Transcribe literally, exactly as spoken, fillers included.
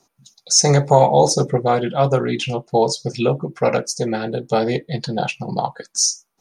Singapore also provided other regional ports with local products demanded by the international markets.